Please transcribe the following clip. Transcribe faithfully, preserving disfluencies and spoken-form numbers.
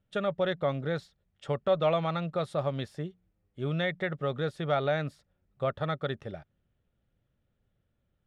ନିର୍ବାଚନ ପରେ କଂଗ୍ରେସ ଛୋଟ ଦଳମାନଙ୍କ ସହ ମିଶି ୟୁନାଇଟେଡ୍ ପ୍ରୋଗ୍ରେସିଭ୍ ଆଲାଏନ୍ସ ଗଠନ କରିଥିଲା।